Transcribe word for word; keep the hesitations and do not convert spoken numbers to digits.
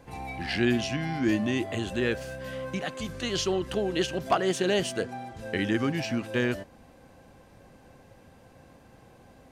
Jésus est né S D F. Il a quitté son trône et son palais céleste. Et il est venu sur terre